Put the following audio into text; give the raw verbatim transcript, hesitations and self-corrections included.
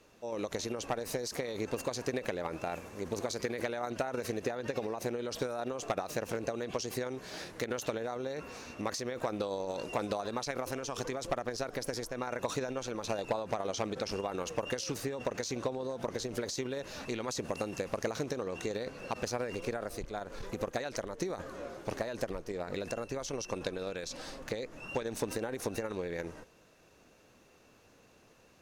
Lo que sí nos parece es que Guipúzcoa se tiene que levantar. Guipúzcoa se tiene que levantar definitivamente como lo hacen hoy los ciudadanos para hacer frente a una imposición que no es tolerable, máxime cuando, cuando además hay razones objetivas para pensar que este sistema de recogida no es el más adecuado para los ámbitos urbanos, porque es sucio, porque es incómodo, porque es inflexible y lo más importante, porque la gente no lo quiere a pesar de que quiera reciclar y porque hay alternativa, porque hay alternativa y la alternativa son los contenedores que pueden funcionar y funcionan muy bien.